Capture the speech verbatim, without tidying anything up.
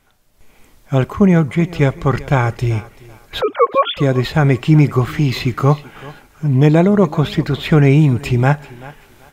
Alcuni oggetti apportati sottoposti ad esame chimico-fisico, nella loro costituzione intima,